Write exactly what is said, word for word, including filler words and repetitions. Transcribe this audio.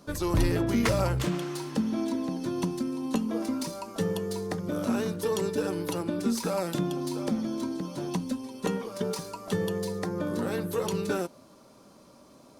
So here we are. I told them from the start. Right from the